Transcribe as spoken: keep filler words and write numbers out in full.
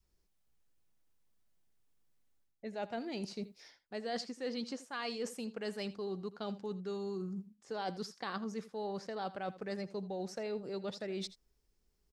Exatamente. Mas eu acho que se a gente sair, assim, por exemplo, do campo do, sei lá, dos carros e for, sei lá, para, por exemplo, bolsa, eu, eu gostaria de.